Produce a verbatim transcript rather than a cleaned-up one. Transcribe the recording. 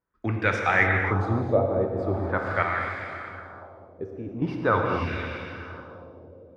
und das eigene Konsumverhalten zu hinterfragen. Es geht nicht darum,